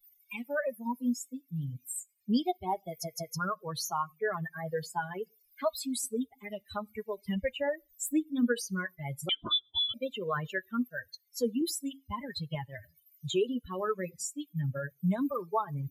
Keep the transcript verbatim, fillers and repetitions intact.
Ever-evolving sleep needs. Need a bed that's warmer or softer on either side? Helps you sleep at a comfortable temperature? Sleep Number smart beds individualize your comfort, so you sleep better together. J D Power ranked Sleep Number number one in